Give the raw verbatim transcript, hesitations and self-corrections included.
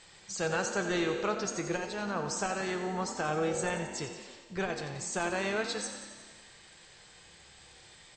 se nastavljaju protesti građana u Sarajevu, Mostaru i Zenici. Građani Sarajeva će